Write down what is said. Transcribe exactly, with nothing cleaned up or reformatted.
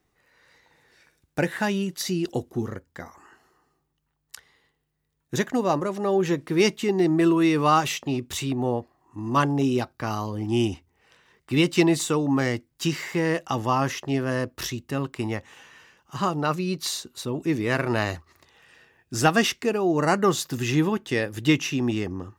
Prchající okurka. Řeknu vám rovnou, že květiny miluji vášní přímo maniakální. Květiny jsou mé tiché a vášnivé přítelkyně a navíc jsou i věrné. Za veškerou radost v životě vděčím jim.